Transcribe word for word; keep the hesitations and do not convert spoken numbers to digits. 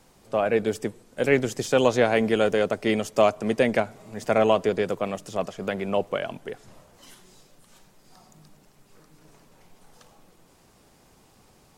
Erityisesti, erityisesti sellaisia henkilöitä, joita kiinnostaa, että mitenkä niistä relaatiotietokannoista saataisiin jotenkin nopeampia.